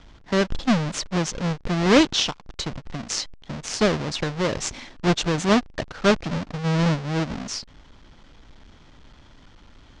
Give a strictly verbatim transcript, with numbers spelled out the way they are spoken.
Her appearance was a great shock to the prince, and so was her voice, which was like the croaking of many ravens.